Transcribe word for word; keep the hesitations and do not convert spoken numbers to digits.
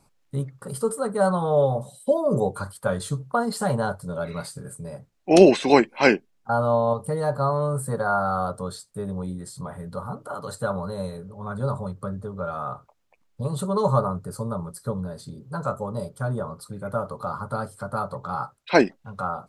一回一つだけあの、本を書きたい、出版したいなっていうのがありましてですね。おお、すごい。はい。あの、キャリアカウンセラーとしてでもいいですし、まあヘッドハンターとしてはもうね、同じような本いっぱい出てるから、転職ノウハウなんてそんなんも興味ないし、なんかこうね、キャリアの作り方とか、働き方とか、はい。なんか